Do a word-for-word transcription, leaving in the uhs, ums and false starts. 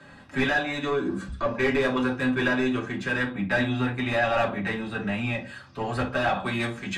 फिलहाल ये जो अपडेट है, बोल सकते हैं फिलहाल ये जो फीचर है बीटा यूजर के लिए है। अगर आप बीटा यूजर नहीं है तो हो सकता है आपको ये फीचर